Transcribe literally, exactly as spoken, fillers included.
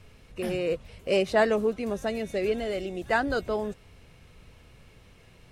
que eh, ya en los últimos años se viene delimitando todo un